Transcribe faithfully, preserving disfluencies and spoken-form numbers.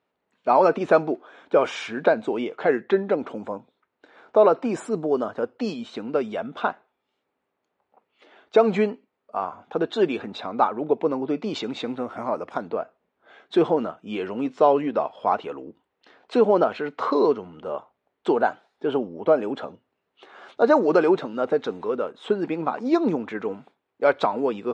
然后呢，第三步叫实战作业，开始真正冲锋。到了第四步呢，叫地形的研判。将军啊，他的智力很强大，如果不能够对地形形成很好的判断，最后呢也容易遭遇到滑铁卢。最后呢是特种的作战，这是五段流程。那这五段流程呢，在整个的孙子兵法应用之中，要掌握一个